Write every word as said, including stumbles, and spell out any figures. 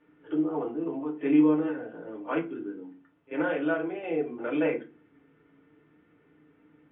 இருந்தா வந்து ரொம்ப தெளிவான வாய்ப்பு இருக்குது. ஏன்னா எல்லாருமே நல்ல